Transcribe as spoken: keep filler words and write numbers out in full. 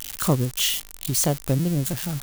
Courage, he sat bending over her.